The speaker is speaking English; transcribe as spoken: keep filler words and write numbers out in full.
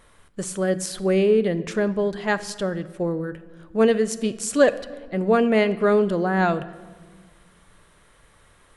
The sled swayed and trembled, half started forward. One of his feet slipped, and one man groaned aloud.